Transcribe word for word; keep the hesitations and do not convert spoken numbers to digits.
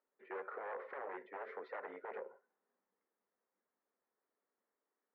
蕨科范尾蕨属下的一个种。